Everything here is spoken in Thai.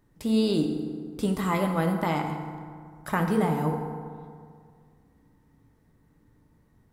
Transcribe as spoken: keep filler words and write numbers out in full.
ที่ทิ้งท้ายกันไว้ตั้งแต่ครั้งที่แล้ว